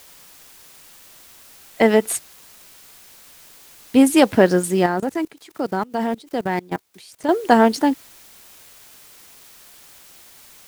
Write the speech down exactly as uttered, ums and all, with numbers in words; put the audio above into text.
Evet, biz yaparız ya. Zaten küçük odam. Daha önce de ben yapmıştım. Daha önceden